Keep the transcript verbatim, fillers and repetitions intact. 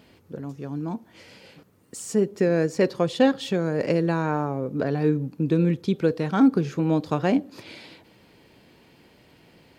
de l'environnement. Cette, cette recherche, elle a, elle a eu de multiples terrains que je vous montrerai.